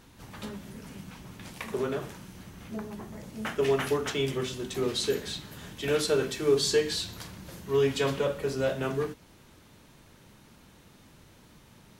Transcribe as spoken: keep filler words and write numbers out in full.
The what now? The one fourteen versus the two oh six. Do you notice how the two oh six really jumped up because of that number?